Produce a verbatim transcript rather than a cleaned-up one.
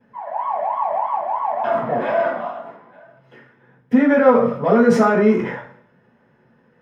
தீவிர வலதுசாரி